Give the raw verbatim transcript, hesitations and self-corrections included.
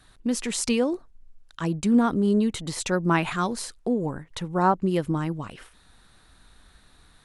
Mister Steele, I do not mean you to disturb my house or to rob me of my wife."